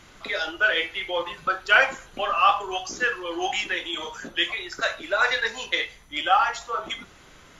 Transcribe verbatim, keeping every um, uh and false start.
के अंदर एंटीबॉडीज बन जाए और आप रोग से रोगी नहीं हो, लेकिन इसका इलाज नहीं है। इलाज तो अभी